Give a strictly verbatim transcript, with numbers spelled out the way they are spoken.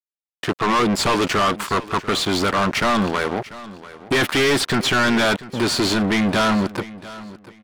to promote and sell the drug for purposes that aren't shown on the label. The F D A is concerned that this isn't being done with the